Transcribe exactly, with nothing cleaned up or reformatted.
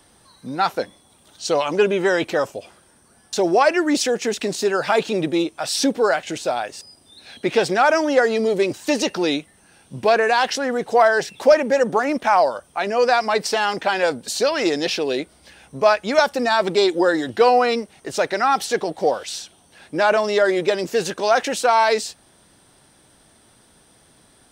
Nothing. So I'm going to be very careful. So why do researchers consider hiking to be a super exercise? Because not only are you moving physically, but it actually requires quite a bit of brain power. I know that might sound kind of silly initially, but you have to navigate where you're going. It's like an obstacle course. Not only are you getting physical exercise,